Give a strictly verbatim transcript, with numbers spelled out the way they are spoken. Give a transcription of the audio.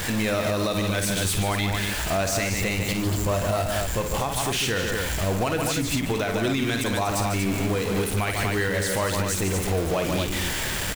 Send me a, a loving message this morning uh, saying thank you, but uh, but Pops for sure. Uh, one of the two people that really meant a lot to me with, with my career as far as in the state of Hawaii.